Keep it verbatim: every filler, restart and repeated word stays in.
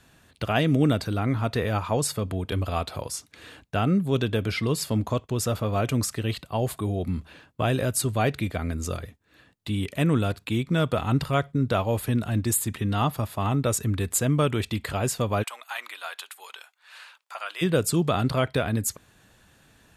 Drei Monate lang hatte er Hausverbot im Rathaus. Dann wurde der Beschluss vom Cottbuser Verwaltungsgericht aufgehoben, weil er zu weit gegangen sei. Die Enulat-Gegner beantragten daraufhin ein Disziplinarverfahren, das im Dezember durch die Kreisverwaltung eingeleitet wurde. Parallel dazu beantragte eine